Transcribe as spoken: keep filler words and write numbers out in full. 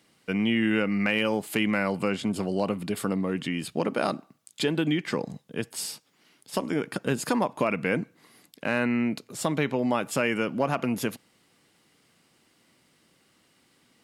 the new uh, male, female versions of a lot of different emojis. What about gender neutral? It's something that has come up quite a bit. And some people might say that what happens if